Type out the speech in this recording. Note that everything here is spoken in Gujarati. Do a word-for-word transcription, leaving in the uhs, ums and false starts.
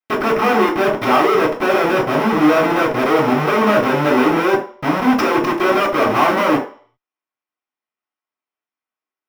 કથા લેખક જાવેદ અખ્તર અને હની રિયાઝના ઘરે મુંબઈમાં જન્મ લઈને હિન્દી ચલચિત્રના પ્રભાવમાં